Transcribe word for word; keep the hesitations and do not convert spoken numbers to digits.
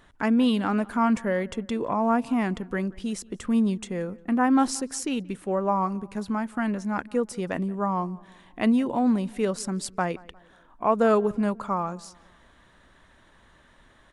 I mean, on the contrary, to do all I can to bring peace between you two, and I must succeed before long, because my friend is not guilty of any wrong, and you only feel some spite, although with no cause.